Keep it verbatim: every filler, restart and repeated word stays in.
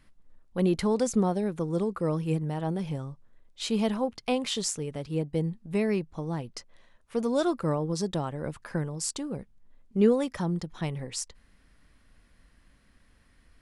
When he told his mother of the little girl he had met on the hill, she had hoped anxiously that he had been very polite, for the little girl was a daughter of Colonel Stuart, newly come to Pinehurst.